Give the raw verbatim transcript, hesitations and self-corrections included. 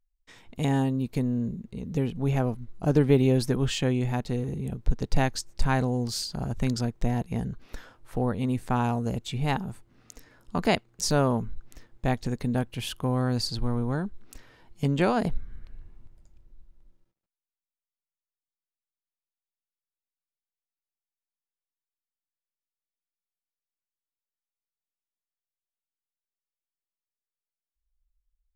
And you can, there's we have other videos that will show you how to, you know, put the text, titles, uh, things like that in for any file that you have. Okay, so back to the conductor score. This is where we were. Enjoy.